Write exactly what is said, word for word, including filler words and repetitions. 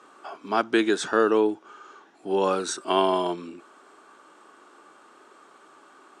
my biggest hurdle was um,